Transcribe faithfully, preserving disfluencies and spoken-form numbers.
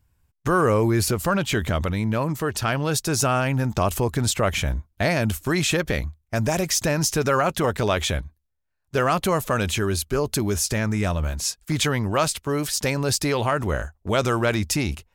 Burrow is a furniture company known for timeless design and thoughtful construction, and free shipping, and that extends to their outdoor collection. Their outdoor furniture is built to withstand the elements, featuring rust-proof stainless steel hardware, weather-ready teak,